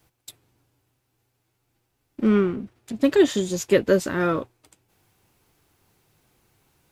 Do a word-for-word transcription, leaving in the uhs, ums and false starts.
Hmm, I think I should just get this out.